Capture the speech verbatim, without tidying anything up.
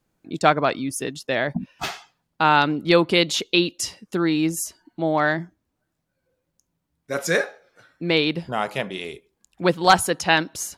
you talk about usage there. Um, Jokic, eight threes more. That's it? Made. No, it can't be eight. With less attempts.